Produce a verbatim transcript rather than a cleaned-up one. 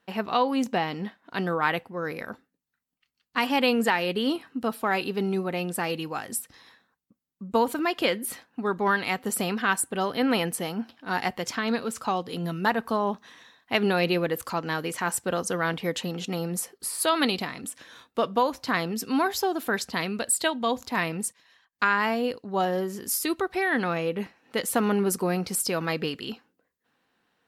I have always been a neurotic worrier. I had anxiety before I even knew what anxiety was. Both of my kids were born at the same hospital in Lansing. Uh, at the time, it was called Ingham Medical. I have no idea what it's called now. These hospitals around here change names so many times. But both times, more so the first time, but still both times, I was super paranoid that someone was going to steal my baby.